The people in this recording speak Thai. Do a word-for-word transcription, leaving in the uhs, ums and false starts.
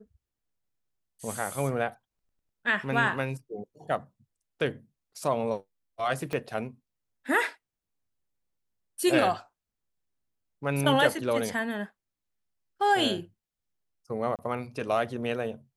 ผมหาข้อมูลมาแล้วอ่ะมันว่ามันสูงกับตึกสองร้อยสิบเจ็ดชั้นฮะจริงเหรอเออมันสองร้อยเกือบสิบเจ็ดกิโลหนึ่งอะชั้นอะนะเฮ้เออยสูงมาแบบประมาณเจ็ดร้อยกิโลเมตรอะไรอย่างเงี้ย